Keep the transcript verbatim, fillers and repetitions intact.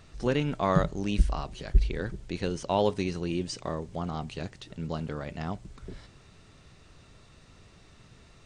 splitting our leaf object here, because all of these leaves are one object in Blender right now.